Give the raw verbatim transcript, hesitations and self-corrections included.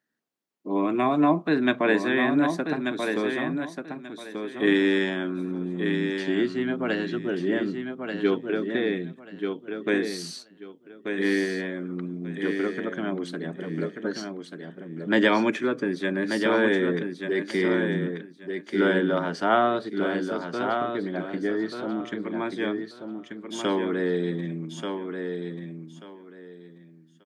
Oh, no, no, pues me parece Oh, no, bien, no no, está pues tan me parece costoso. bien, no está tan costoso. Em, sí, sí, me parece Eh, súper sí, bien. sí, me parece Yo súper creo bien. que, Yo creo que, pues, yo creo pues, em, yo creo que lo que me gustaría eh, yo creo aprender, que lo que me pues, gustaría aprender, me llama pues, mucho la atención me esto llama mucho la de, atención de esto que, de, de lo de los que asados y lo todas de los estas cosas, porque asados y mira que todas yo he estas visto cosas, mucha porque mira que yo he información visto mucha información sobre, sobre, sobre